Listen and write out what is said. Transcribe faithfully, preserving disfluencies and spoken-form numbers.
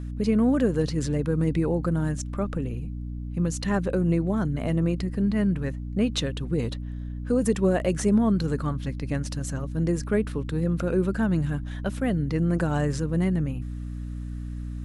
But in order that his labour may be organised properly, he must have only one enemy to contend with, nature to wit, who as it were eggs him on to the conflict against herself and is grateful to him for overcoming her, a friend in the guise of an enemy.